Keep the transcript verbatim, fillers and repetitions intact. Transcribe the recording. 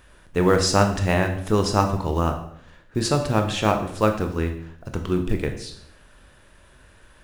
They were a sun-tanned, philosophical lot, who sometimes shot reflectively at the blue pickets.